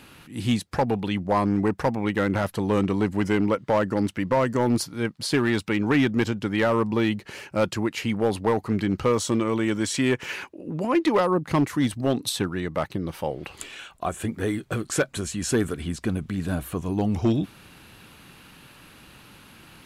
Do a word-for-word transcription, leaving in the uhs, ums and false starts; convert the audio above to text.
he's probably won. We're probably going to have to learn to live with him. Let bygones be bygones. Syria's been readmitted to the Arab League, uh, to which he was welcomed in person earlier this year. Why do Arab countries want Syria back in the fold? I think they accept, as you say, that he's going to be there for the long haul.